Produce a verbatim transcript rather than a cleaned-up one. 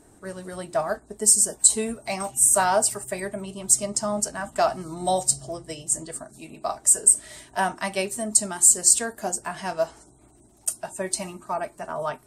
really, really dark, but this is a two ounce size for fair to medium skin tones, and I've gotten multiple of these in different beauty boxes. Um, I gave them to my sister because I have a, a photo tanning product that I like